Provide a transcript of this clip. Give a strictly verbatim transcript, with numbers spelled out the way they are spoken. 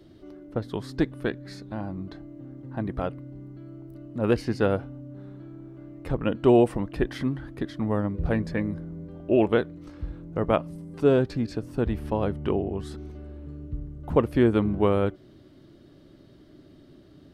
First of all, stick fix and handy pad. Now this is a cabinet door from a kitchen, kitchen where I'm painting all of it. There are about thirty to thirty-five doors. Quite a few of them were